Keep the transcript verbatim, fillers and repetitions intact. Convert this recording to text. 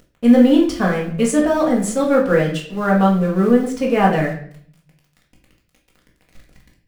In the meantime, Isabel and Silverbridge were among the ruins together.